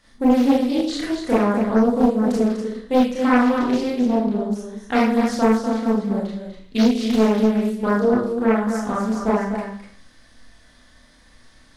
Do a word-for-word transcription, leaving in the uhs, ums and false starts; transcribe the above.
When he had each cut down all the wood, made time in bundles, and thus was the hillwood, each carrying a bundle of grass on his back.